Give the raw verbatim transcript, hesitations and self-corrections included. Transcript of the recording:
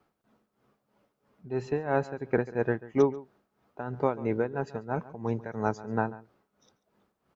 Desea hacer crecer el club, tanto al nivel nacional como internacional.